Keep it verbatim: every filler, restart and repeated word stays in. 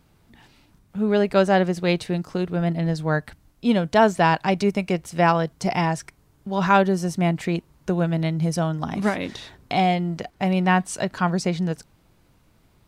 who really goes out of his way to include women in his work, you know, does that, I do think it's valid to ask, well, how does this man treat the women in his own life? Right. And I mean, that's a conversation that's